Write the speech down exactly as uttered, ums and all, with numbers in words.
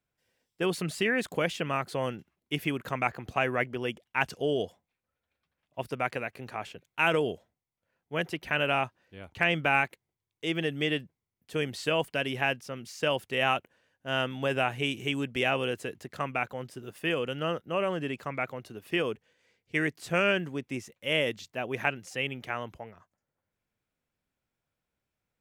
There were some serious question marks on if he would come back and play rugby league at all off the back of that concussion. At all. Went to Canada, yeah. came back, even admitted to himself that he had some self-doubt um, whether he, he would be able to, to, to come back onto the field. And not, not only did he come back onto the field, he returned with this edge that we hadn't seen in Kalen Ponga.